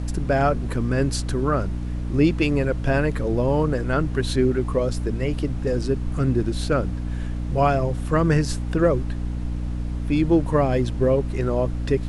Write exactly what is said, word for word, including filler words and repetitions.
about and commenced to run, leaping in a panic alone and unpursued across the naked desert under the sun, while from his throat feeble cries broke in articulate